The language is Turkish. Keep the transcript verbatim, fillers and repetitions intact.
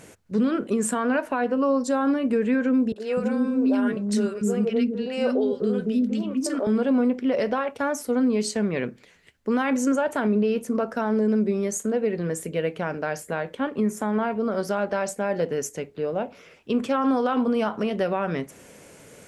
Bunun insanlara faydalı olacağını görüyorum, biliyorum. Yani çağımızın gerekliliği olduğunu bildiğim için onları manipüle ederken sorun yaşamıyorum. Bunlar bizim zaten Milli Eğitim Bakanlığı'nın bünyesinde verilmesi gereken derslerken insanlar bunu özel derslerle destekliyorlar. İmkanı olan bunu yapmaya devam et.